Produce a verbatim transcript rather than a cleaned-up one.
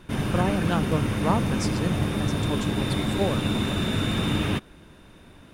But I am not going to rob Missus Inman, as I told you once before.